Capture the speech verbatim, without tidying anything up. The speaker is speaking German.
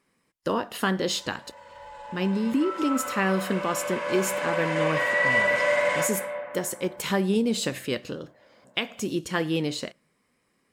Dort fand es statt. Mein Lieblingsteil von Boston ist aber North End. Das ist das italienische Viertel, echte italienische.